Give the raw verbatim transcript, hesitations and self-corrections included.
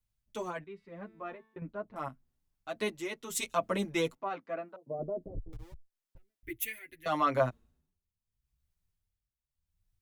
ਤੁਹਾਡੀ ਸਿਹਤ ਬਾਰੇ ਚਿੰਤਤ ਹਾਂ ਅਤੇ ਜੇ ਤੁਸੀਂ ਆਪਣੀ ਦੇਖਭਾਲ ਕਰਨ ਦਾ ਵਾਅਦਾ ਕਰਦੇ ਹੋ ਤਾਂ ਮੈਂ ਪਿੱਛੇ ਹਟ ਜਾਵਾਂਗਾ।